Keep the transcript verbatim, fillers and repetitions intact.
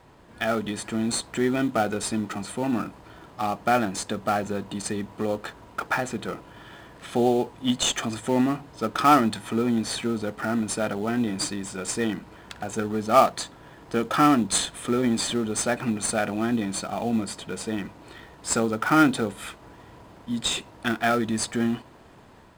L D strings driven by the same transformer are balanced by the D C block capacitor. For each transformer, the current flowing through the primary side windings is the same. As a result, the current flowing through the secondary side windings are almost the same. So the current of each an L E D string